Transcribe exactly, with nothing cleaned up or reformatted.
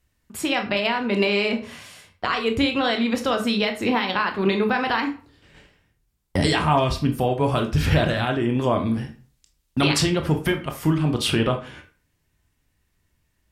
til at være, men øh, nej, det er ikke noget, jeg lige vil stå og sige ja til her i radioen endnu. Hvad med dig? Ja, jeg har også mit forbehold, det vil jeg da ærligt indrømme. Når man ja. tænker på, hvem der fulgte ham på Twitter,